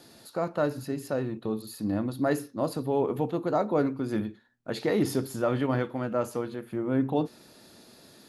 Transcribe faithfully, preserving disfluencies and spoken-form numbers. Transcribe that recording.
Os cartazes, não sei se saíram em todos os cinemas, mas, nossa, eu vou, eu vou procurar agora, inclusive. Acho que é isso. Eu precisava de uma recomendação de filme, eu encontro.